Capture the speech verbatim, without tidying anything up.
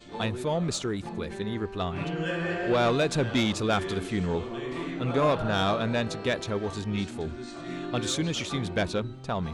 I informed Mister Heathcliff, and he replied, "Well, let her be till after the funeral, and go up now and then to get her what is needful, and as soon as she seems better, tell me."